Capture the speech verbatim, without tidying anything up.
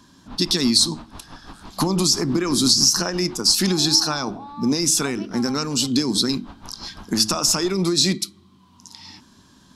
O que, que é isso? Quando os hebreus, os israelitas, filhos de Israel, Bnei Israel, ainda não eram judeus, hein? Eles saíram do Egito.